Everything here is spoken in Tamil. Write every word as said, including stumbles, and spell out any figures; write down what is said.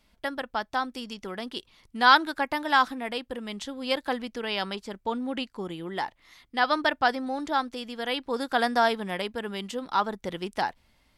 செப்டம்பர் பத்தாம் தேதி தொடங்கி நான்கு கட்டங்களாக நடைபெறும் என்று உயர்கல்வித்துறை அமைச்சர் பொன்முடி கூறியுள்ளார். நவம்பர் பதிமூன்றாம் தேதி வரை பொது கலந்தாய்வு நடைபெறும் என்றும் அவர் தெரிவித்தார்.